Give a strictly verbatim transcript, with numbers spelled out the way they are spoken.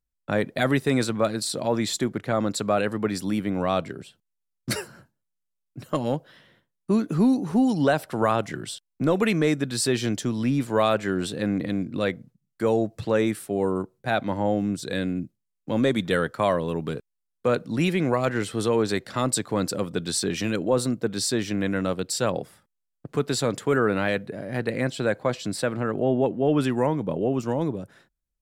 Right? Everything is about, it's all these stupid comments about everybody's leaving Rodgers. No. Who who who left Rodgers? Nobody made the decision to leave Rodgers and, and like go play for Pat Mahomes and, well, maybe Derek Carr a little bit. But leaving Rodgers was always a consequence of the decision. It wasn't the decision in and of itself. I put this on Twitter and I had I had to answer that question seven hundred. Well, what what was he wrong about? What was wrong about?